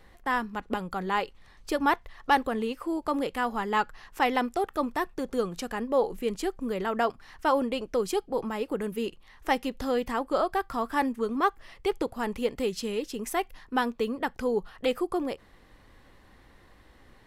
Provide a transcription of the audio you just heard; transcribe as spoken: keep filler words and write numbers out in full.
ta mặt bằng còn lại. Trước mắt, Ban Quản lý Khu Công nghệ cao Hòa Lạc phải làm tốt công tác tư tưởng cho cán bộ, viên chức, người lao động và ổn định tổ chức bộ máy của đơn vị, phải kịp thời tháo gỡ các khó khăn vướng mắc, tiếp tục hoàn thiện thể chế chính sách mang tính đặc thù để khu công nghệ